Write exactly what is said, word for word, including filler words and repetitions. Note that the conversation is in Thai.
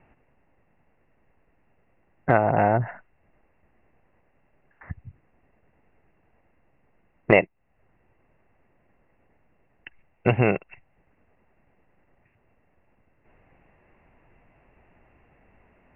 อ่าเน็ตอือหือ